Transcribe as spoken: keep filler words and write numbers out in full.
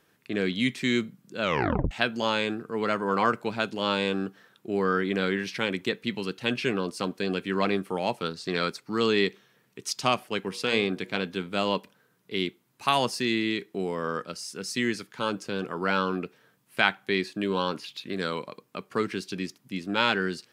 you know, YouTube uh, headline or whatever, or an article headline, or, you know, you're just trying to get people's attention on something, like you're running for office, you know, it's really, it's tough, like we're saying, to kind of develop a policy or a, a series of content around fact-based, nuanced, you know, approaches to these these matters